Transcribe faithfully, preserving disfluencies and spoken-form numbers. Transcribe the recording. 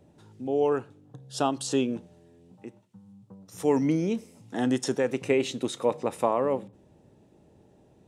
more something it, for me, and it's a dedication to Scott LaFaro.